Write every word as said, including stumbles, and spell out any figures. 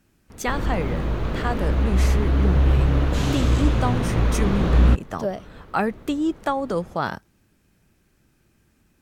加害人他的律师认为第一刀是致命的那一刀，对，而第一刀的话